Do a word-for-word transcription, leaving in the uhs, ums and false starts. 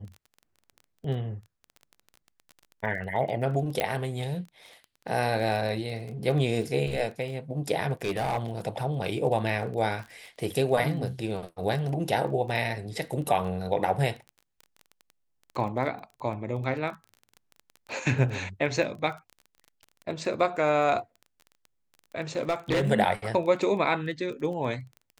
Ừm. À, nãy em nói bún chả mới nhớ. À, là giống như cái cái bún chả mà kỳ đó ông tổng thống Mỹ Obama qua, thì cái quán mà Ừm, kêu là quán bún chả Obama thì chắc cũng còn hoạt động ha. còn bác ạ, còn mà đông khách lắm. Ừ. Em sợ bác em sợ bác ờ, em sợ bác Đến phải đến đợi ha. không có chỗ mà ăn đấy chứ. Đúng rồi.